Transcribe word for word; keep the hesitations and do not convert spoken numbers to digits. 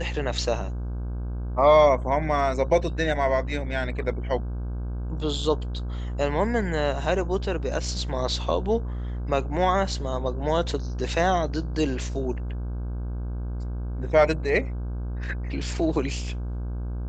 السحر نفسها. اه، فهم ظبطوا الدنيا مع بعضيهم يعني كده بالحب. بالظبط. المهم ان هاري بوتر بيأسس مع اصحابه مجموعة اسمها مجموعة الدفاع ضد الفول. دفاع ضد ايه؟ الفول.